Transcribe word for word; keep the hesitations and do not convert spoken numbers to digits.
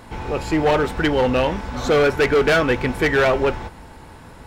Well, seawater is pretty well known, so as they go down, they can figure out what